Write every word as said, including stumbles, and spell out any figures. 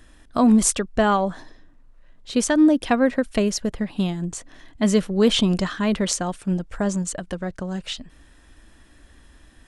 Oh, Mister Bell." She suddenly covered her face with her hands, as if wishing to hide herself from the presence of the recollection.